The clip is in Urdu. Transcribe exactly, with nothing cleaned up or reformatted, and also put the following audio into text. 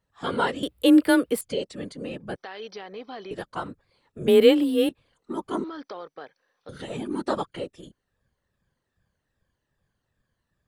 ہماری انکم اسٹیٹمنٹ میں بتائی جانے والی رقم میرے لیے مکمل طور پر غیر متوقع تھی۔